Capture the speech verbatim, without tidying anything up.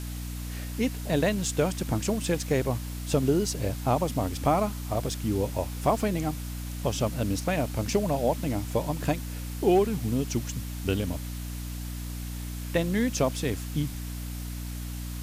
Et af landets største pensionsselskaber, som ledes af arbejdsmarkedets parter, arbejdsgiver og fagforeninger, og som administrerer pensioner og ordninger for omkring otte hundrede tusind medlemmer. Den nye topchef i